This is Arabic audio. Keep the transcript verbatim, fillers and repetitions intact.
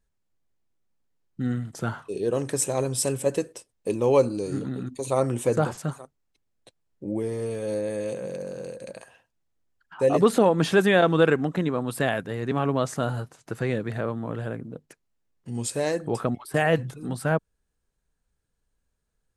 امم صح. ايران كاس العالم السنه اللي فاتت، اللي هو ال- يعني امم كاس العالم اللي فات صح ده. صح. و تالت. بص هو مش لازم يبقى مدرب، ممكن يبقى مساعد، هي دي معلومة اصلا هتتفاجئ بيها اول ما اقولها لك دلوقتي. مساعد. هو كان مساعد مساعد.